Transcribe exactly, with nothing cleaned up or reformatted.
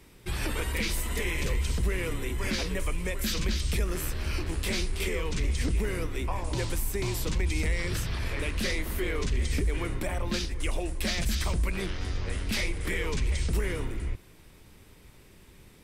But they still, really, I never met so many killers who can't kill me, really. Never seen so many hands that can't feel me. And when battling your whole cast company, they can't build me, really.